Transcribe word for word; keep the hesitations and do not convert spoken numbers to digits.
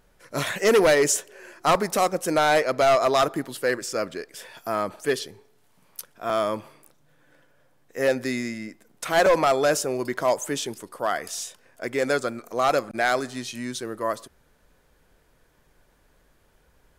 Uh, anyways, I'll be talking tonight about a lot of people's favorite subjects, um, fishing. Um, and the title of my lesson will be called Fishing for Christ. Again, there's a, a lot of analogies used in regards to